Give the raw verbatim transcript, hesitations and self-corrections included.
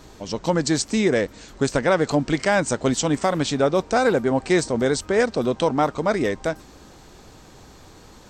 Come gestire questa grave complicanza, quali sono i farmaci da adottare, l'abbiamo chiesto a un vero esperto, al dottor Marco Marietta.